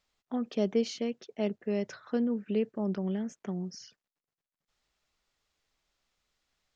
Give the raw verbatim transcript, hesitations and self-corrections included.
En cas d'échec, elle peut être renouvelée pendant l'instance.